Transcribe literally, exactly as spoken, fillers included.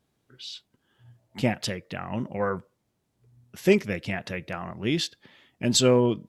can't take down, or think they can't take down at least. And so